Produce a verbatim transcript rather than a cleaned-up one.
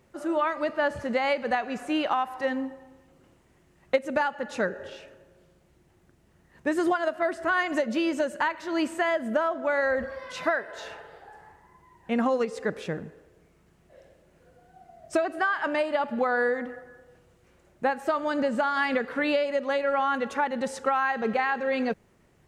Those who aren't with us today, but that we see often, it's about the church. This is one of the first times that Jesus actually says the word church in Holy Scripture. So it's not a made-up word that someone designed or created later on to try to describe a gathering of